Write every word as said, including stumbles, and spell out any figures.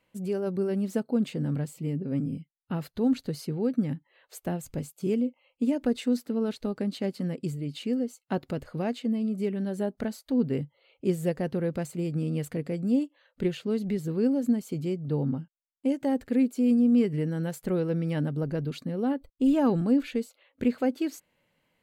Дело было не в законченном расследовании, а в том, что сегодня, встав с постели, я почувствовала, что окончательно излечилась от подхваченной неделю назад простуды, из-за которой последние несколько дней пришлось безвылазно сидеть дома. Это открытие немедленно настроило меня на благодушный лад, и я, умывшись, прихватив